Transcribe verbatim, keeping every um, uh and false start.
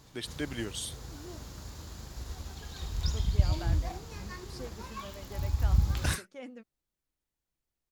gerçekleştirebiliyoruz. Çok iyi haber benim için. Hiçbir şey düşünmeme gerek kalmadı. Kendim